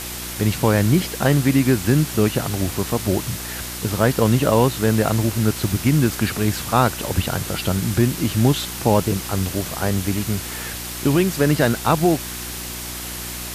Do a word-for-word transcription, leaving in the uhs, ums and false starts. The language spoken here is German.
Wenn ich vorher nicht einwillige, sind solche Anrufe verboten. Es reicht auch nicht aus, wenn der Anrufende zu Beginn des Gesprächs fragt, ob ich einverstanden bin. Ich muss vor dem Anruf einwilligen. Übrigens, wenn ich ein Abo